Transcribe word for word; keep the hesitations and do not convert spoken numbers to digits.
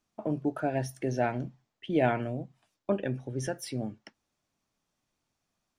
und Bukarest Gesang, Piano und Improvisation.